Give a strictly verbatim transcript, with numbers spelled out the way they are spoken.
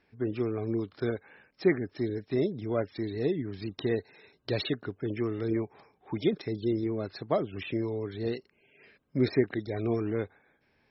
本就让路的这个这个点以外这些有些个也是个本就人用福建台湾以外七八入新哦人没些个讲到了